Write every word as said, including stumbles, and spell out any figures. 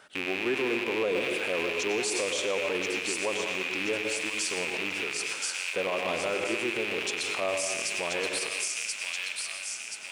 You will readily believe how rejoiced I shall be to get one of your dear excellent letters, that I may know everything which has passed since my absence.